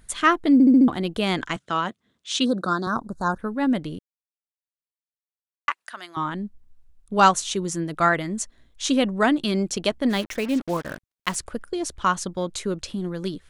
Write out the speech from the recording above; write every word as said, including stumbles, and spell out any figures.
It's happened and again. I thought she had gone out without her remedy. Coming on, whilst she was in the gardens, she had run in to get the nitrate in order as quickly as possible to obtain relief.